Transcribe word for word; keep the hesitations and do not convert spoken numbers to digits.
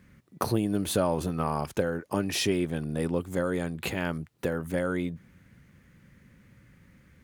clean themselves enough. They're unshaven. They look very unkempt. They're very